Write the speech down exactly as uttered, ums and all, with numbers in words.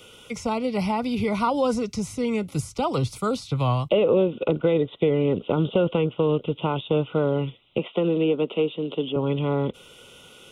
Excited to have you here. How was it to sing at the Stellars, first of all? It was a great experience. I'm so thankful to Tasha for extending the invitation to join her.